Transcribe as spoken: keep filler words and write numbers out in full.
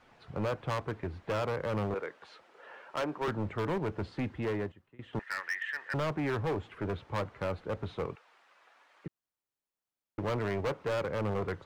and that topic is data analytics. I'm Gordon Turtle with the C P A Education Foundation, and I'll be your host for this podcast episode. If you're wondering what data analytics